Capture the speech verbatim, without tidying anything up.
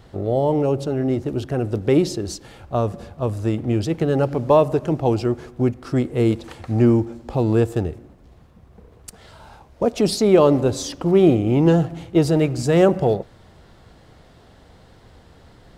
Long notes underneath it was kind of the basis of, of the music, and then up above the composer would create new polyphony. What you see on the screen is an example